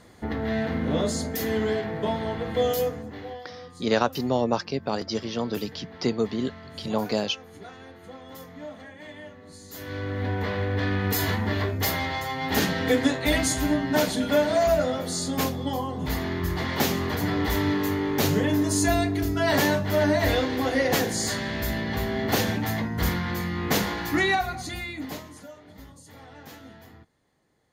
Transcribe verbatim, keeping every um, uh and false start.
Il est rapidement remarqué par les dirigeants de l'équipe T-Mobile qui l'engagent.